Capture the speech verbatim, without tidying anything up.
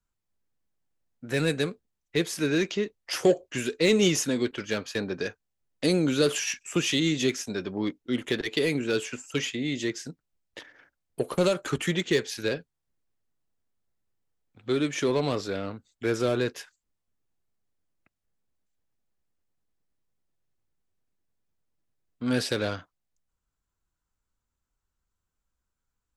Denedim. Hepsi de dedi ki çok güzel. En iyisine götüreceğim seni dedi. En güzel sushi sushi'yi yiyeceksin dedi. Bu ülkedeki en güzel şu sushi'yi yiyeceksin. O kadar kötüydü ki hepsi de. Böyle bir şey olamaz ya. Rezalet. Mesela.